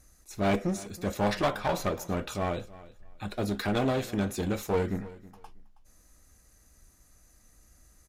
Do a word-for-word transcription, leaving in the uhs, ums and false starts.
Zweitens ist der Vorschlag haushaltsneutral, hat also keinerlei finanzielle Folgen.